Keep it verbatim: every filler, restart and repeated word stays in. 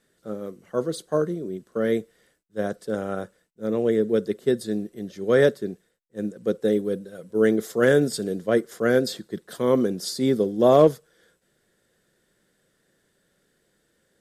uh, harvest party. We pray that uh, not only would the kids in, enjoy it, and, and but they would uh, bring friends and invite friends who could come and see the love